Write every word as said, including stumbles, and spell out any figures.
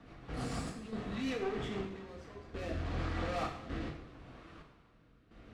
Люблю очень